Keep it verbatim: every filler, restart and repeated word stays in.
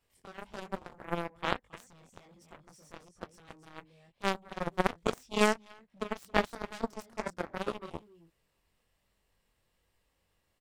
for handling our podcasting and historical society puts on there. And uh, this year, their special event is called the Rotary.